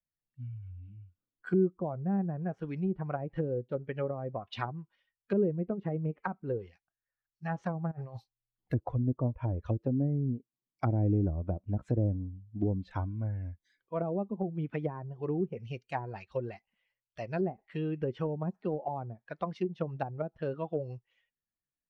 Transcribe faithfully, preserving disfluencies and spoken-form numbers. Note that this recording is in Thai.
คือก่อนหน้านั้นน่ะสวินนี่ทำร้ายเธอจนเป็นรอยบอบช้ำก็เลยไม่ต้องใช้เมคอัพเลยอ่ะน่าเศร้ามากเนาะแต่คนในกองถ่ายเขาจะไม่อะไรเลยเหรอแบบนักแสดงบวมช้ำมาเราว่าก็คงมีพยานรู้เห็นเหตุการณ์หลายคนแหละแต่นั่นแหละคือ The Show Must Go On อ่ะก็ต้องชื่นชมดันว่าเธอก็คง